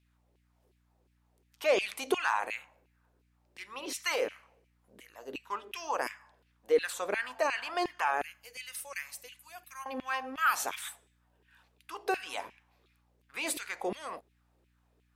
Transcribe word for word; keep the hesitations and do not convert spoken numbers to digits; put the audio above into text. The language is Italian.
che è il titolare del Ministero dell'Agricoltura, della Sovranità Alimentare e delle Foreste, il cui acronimo è MASAF. Tuttavia, visto che comunque